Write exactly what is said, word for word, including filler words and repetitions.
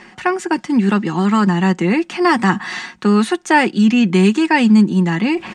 프랑스 같은 유럽 여러 나라들, 캐나다, 또 숫자 일이 네 개가 있는 이 날을